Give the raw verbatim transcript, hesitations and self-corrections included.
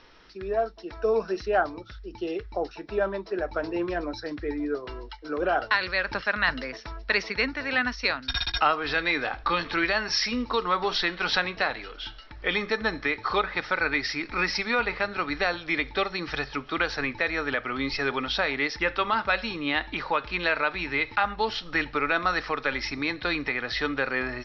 actividad que todos deseamos y que objetivamente la pandemia nos ha impedido lograr. Alberto Fernández, presidente de la Nación. Avellaneda, construirán cinco nuevos centros sanitarios. El intendente Jorge Ferraresi recibió a Alejandro Vidal, director de Infraestructura Sanitaria de la provincia de Buenos Aires, y a Tomás Baliña y Joaquín Larravide, ambos del Programa de Fortalecimiento e Integración de Redes de